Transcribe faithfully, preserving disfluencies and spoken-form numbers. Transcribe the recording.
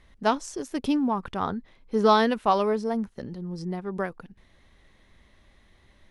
Thus, as the king walked on, his line of followers lengthened and was never broken.